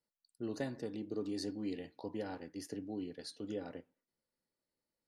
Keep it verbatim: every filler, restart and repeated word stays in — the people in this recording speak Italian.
L'utente è libero di eseguire, copiare, distribuire, studiare.